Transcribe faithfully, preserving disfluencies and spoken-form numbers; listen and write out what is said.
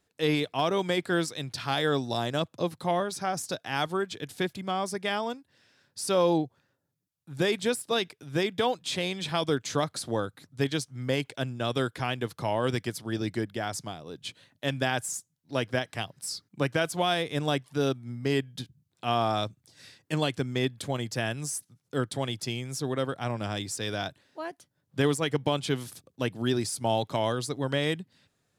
a automaker's entire lineup of cars has to average at fifty miles a gallon. So they just like, they don't change how their trucks work. They just make another kind of car that gets really good gas mileage. And that's like, that counts. Like, that's why in like the mid, uh, in like the mid twenty tens or twenty teens or whatever, I don't know how you say that. What? There was like a bunch of like really small cars that were made.